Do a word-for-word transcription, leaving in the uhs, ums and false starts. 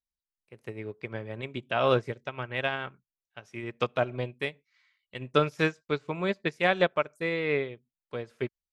que te digo, que me habían invitado de cierta manera, así de totalmente. Entonces, pues, fue muy especial y aparte, pues, fui